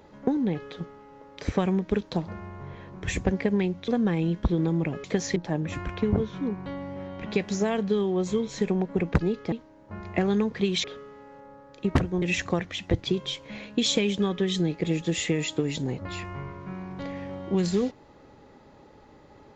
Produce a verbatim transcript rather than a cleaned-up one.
Um neto, de forma brutal, por espancamento pela mãe e pelo namorado. Que aceitamos porque é o azul. Porque apesar do azul ser uma cor bonita, ela não queria isto. E perguntar os corpos batidos e cheios de nódoas negras dos seus dois netos. O azul